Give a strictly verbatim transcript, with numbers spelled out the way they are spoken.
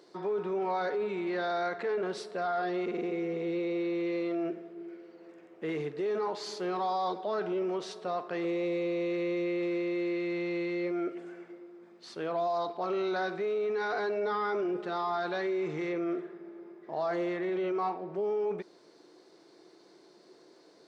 نعبد وإياك نستعين اهدنا الصراط المستقيم صراط الذين أنعمت عليهم غير المغضوب